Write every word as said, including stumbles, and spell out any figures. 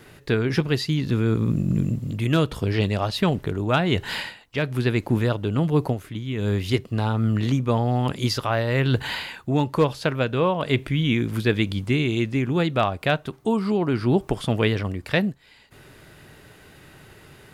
Je précise euh, d'une autre génération que Louaille. Jacques, vous avez couvert de nombreux conflits, euh, Vietnam, Liban, Israël ou encore Salvador, et puis vous avez guidé et aidé Louaille Barakat au jour le jour pour son voyage en Ukraine.